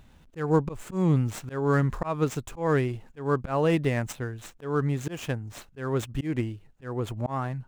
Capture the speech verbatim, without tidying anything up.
There were buffoons, there were improvisatori, there were ballet dancers, there were musicians, there was beauty, there was wine.